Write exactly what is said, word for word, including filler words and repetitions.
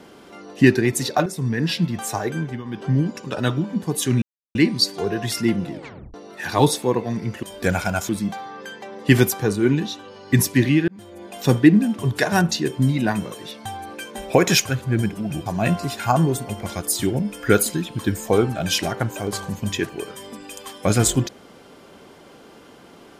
Hier dreht sich alles um Menschen, die zeigen, wie man mit Mut und einer guten Portion Lebensfreude durchs Leben geht. Herausforderungen inklusive, der nach einer sieht. Hier wird's persönlich, inspirierend, verbindend und garantiert nie langweilig. Heute sprechen wir mit Udo, vermeintlich harmlosen Operation, plötzlich mit den Folgen eines Schlaganfalls konfrontiert wurde. Was als Routine